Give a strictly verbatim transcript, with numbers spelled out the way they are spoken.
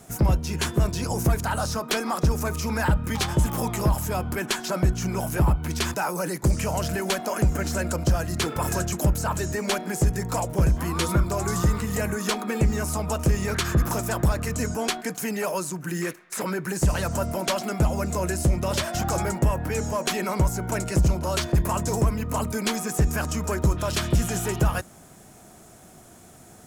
m'a dit lundi au five t'as la chapelle, mardi au five tu mets à bitch. Si le procureur fait appel, jamais tu nous reverras bitch. Ah ouais les concurrents je les wet en une punchline comme Jalito. Parfois tu crois observer des mouettes mais c'est des corbeaux albinos. Même dans le yin il y a le yang mais les miens s'en battent les yucks. Ils préfèrent braquer des banques que de finir aux oubliettes. Sur mes blessures y'a pas de bandage, number one dans les sondages. J'suis quand même pas bé, papier, non non c'est pas une question d'âge. Ils parlent de W A M, ils parlent de nous, ils essaient de faire du boycottage. Qu'ils essayent d'arrêter